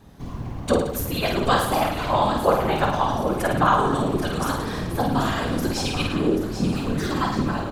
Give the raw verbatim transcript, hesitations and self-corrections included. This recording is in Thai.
จุดเสียหรือว่าแสบท้องกดในกระเพาะคนจะเบาลงจะรู้สึกสบายรู้สึกชีวิตรู้สึกชีวิตคุณค่าขึ้นมา